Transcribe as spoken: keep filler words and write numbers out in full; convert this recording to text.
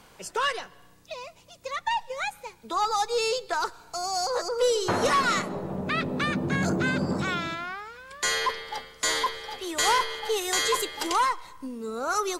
História? É, e trabalhosa. Dolorida. Pior. Pior? Eu disse pior? Não, eu